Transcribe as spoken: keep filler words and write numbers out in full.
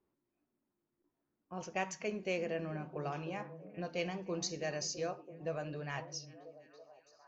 Els gats que integren una colònia no tenen consideració d'abandonats.